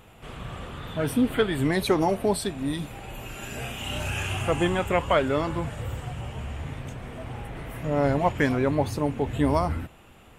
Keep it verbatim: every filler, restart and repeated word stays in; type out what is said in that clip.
Mas infelizmente eu não consegui. Acabei me atrapalhando. É uma pena, eu ia mostrar um pouquinho lá.